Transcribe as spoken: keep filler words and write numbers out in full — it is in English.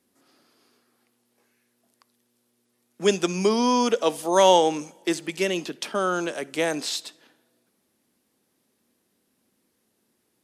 when the mood of Rome is beginning to turn against